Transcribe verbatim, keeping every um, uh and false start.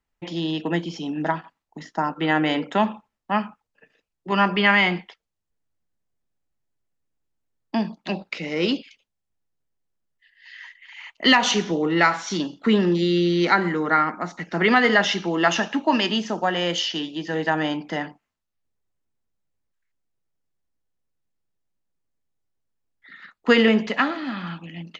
ti, come ti sembra questo abbinamento? Eh? Buon abbinamento. Mm, ok. La cipolla, sì. Quindi, allora, aspetta, prima della cipolla, cioè tu come riso quale scegli solitamente? Quello in... Ah, quello in...